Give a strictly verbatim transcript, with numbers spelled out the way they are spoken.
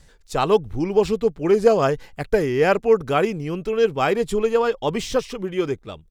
চালক ভুলবশত পড়ে যাওয়ায় একটা এয়ারপোর্ট গাড়ি নিয়ন্ত্রণের বাইরে চলে যাওয়ার অবিশ্বাস্য ভিডিও দেখলাম।